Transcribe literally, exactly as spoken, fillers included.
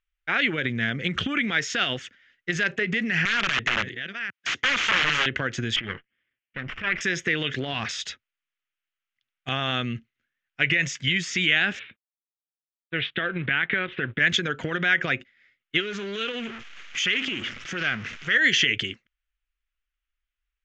evaluating them, including myself, is that they didn't have an identity, especially in the early parts of this year. Against Texas, they looked lost. Um, against U C F, they're starting backups, they're benching their quarterback. Like, it was a little shaky for them, very shaky.